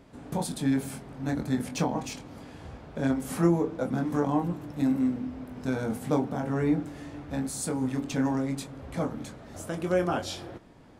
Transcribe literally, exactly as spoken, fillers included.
positive, negative charged um, through a membrane in the flow battery, and so you generate current. Thank you very much.